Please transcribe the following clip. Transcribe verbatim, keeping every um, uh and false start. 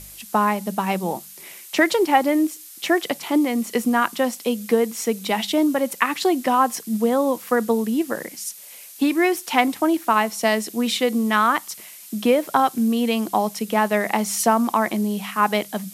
by the Bible. Church attendance, church attendance is not just a good suggestion, but it's actually God's will for believers. Hebrews ten twenty-five says we should not give up meeting altogether as some are in the habit of